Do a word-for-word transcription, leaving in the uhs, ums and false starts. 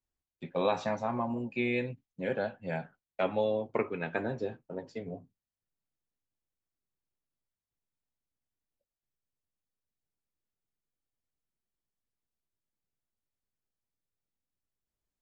di kelas yang sama mungkin. Ya udah, ya kamu pergunakan aja koneksimu.